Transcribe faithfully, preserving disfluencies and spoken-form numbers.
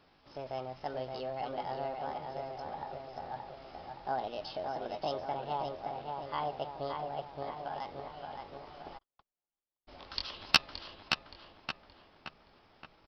since I know some of you are into other ones as well, so I wanted to show some of the things that I have. High technique, like fun.